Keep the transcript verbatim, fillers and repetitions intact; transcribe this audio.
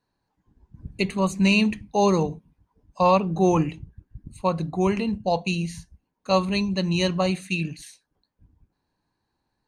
It was named "Oro", or "Gold", for the golden poppies covering the nearby fields.